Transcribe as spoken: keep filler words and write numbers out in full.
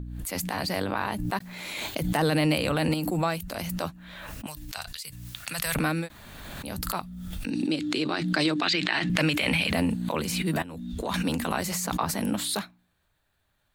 itsestään selvää, että, että tällainen ei ole niin kuin vaihtoehto, mutta sitten mä törmään myös, jotka miettii vaikka jopa sitä, että miten heidän olisi hyvä nukkua, minkälaisessa asennossa.